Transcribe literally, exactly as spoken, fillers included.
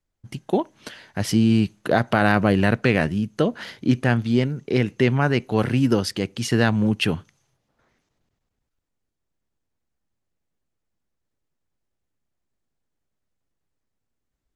romántico, así ah, para bailar pegadito, y también el tema de corridos, que aquí se da mucho.